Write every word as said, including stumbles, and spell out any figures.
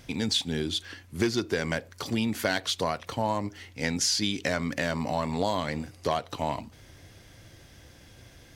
Maintenance News. Visit them at clean facts dot com and c m m online dot com.